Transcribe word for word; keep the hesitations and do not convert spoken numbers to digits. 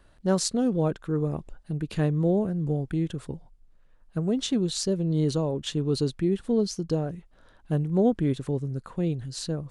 Now Snow White grew up and became more and more beautiful, and when she was seven years old she was as beautiful as the day, and more beautiful than the Queen herself.